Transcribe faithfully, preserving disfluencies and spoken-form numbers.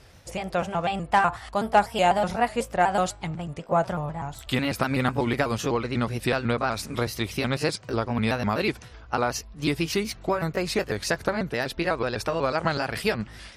trescientos noventa contagiados registrados en veinticuatro horas. Quienes también han publicado en su boletín oficial nuevas restricciones es la Comunidad de Madrid. A las dieciséis cuarenta y siete exactamente ha expirado el estado de alarma en la región.